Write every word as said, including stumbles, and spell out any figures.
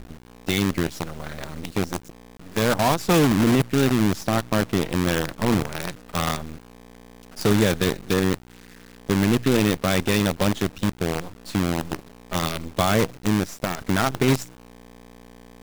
dangerous in a way um, because it's, they're also manipulating the stock market in their own way. Um, so yeah, they're, they're, they're manipulating it by getting a bunch of people to um, buy in the stock, not based